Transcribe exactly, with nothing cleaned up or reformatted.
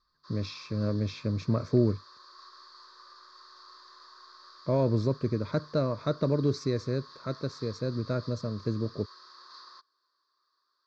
مش مش مش مقفول. اه بالظبط كده، حتى حتى برضو السياسات، حتى السياسات بتاعت مثلا فيسبوك.